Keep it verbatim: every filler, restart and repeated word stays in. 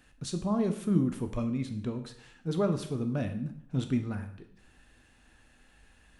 A supply of food for ponies and dogs, as well as for the men, has been landed.